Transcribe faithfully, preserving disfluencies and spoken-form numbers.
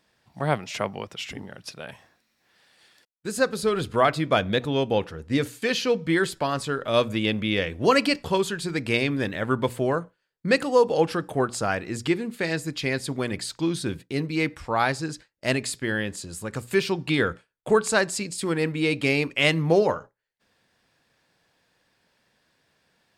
We're having trouble with the StreamYard today. This episode is brought to you by Michelob Ultra, the official beer sponsor of the N B A. Want to get closer to the game than ever before? Michelob Ultra Courtside is giving fans the chance to win exclusive N B A prizes and experiences like official gear, courtside seats to an N B A game, and more.